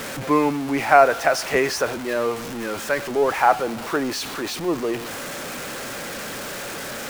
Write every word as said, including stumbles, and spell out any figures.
boom, we had a test case that, you know, you know, thank the Lord, happened pretty pretty smoothly.